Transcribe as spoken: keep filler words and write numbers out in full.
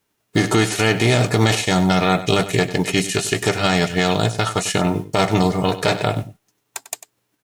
Bydd gweithredu argymellion ar adolygiad yn ceisio sicrhau rheolaeth achosion barnwrol gadarn